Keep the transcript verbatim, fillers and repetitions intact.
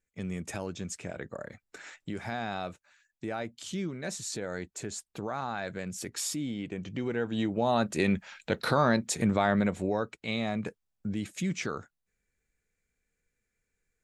in the intelligence category. You have the I Q necessary to thrive and succeed and to do whatever you want in the current environment of work and the future